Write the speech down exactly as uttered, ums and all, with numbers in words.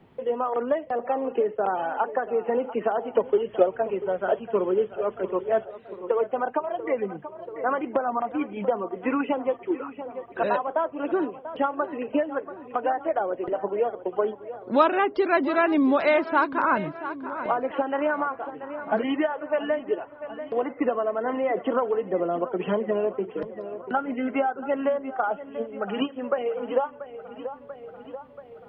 Deema olle halkan keessa akka keessanitti sa'aatii tokko jechuudha halkan keessa sa'aatii torba jechuudha akka Itoophiyaatti wajja markaba irra deemini nama dhibba lamaa fi digdama jiruu shan jechuudha kan dhaabataa ture sun shaammas keessa fagaatee dhaabate lafa guyyaa tokko fa'i. Warra achirra jiran immoo eessaa ka'an? Aleksaandariyaa maaka Liibiyaa dhufellee jira walitti dabalama namni achirra walitti dabalama bakka bishaanii sana irratti jechuudha namni Liibiyaa dhufellee fi kaasii magiriitiin bahee jira.